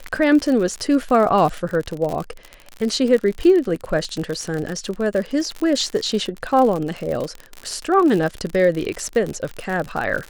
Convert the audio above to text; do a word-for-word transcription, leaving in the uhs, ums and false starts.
Crampton was too far off for her to walk, and she had repeatedly questioned her son as to whether his wish that she should call on the Hales was strong enough to bear the expense of cab hire.